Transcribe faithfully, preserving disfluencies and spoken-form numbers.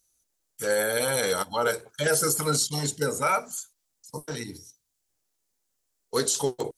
É, agora, essas transições pesadas são terríveis. Oi, desculpa.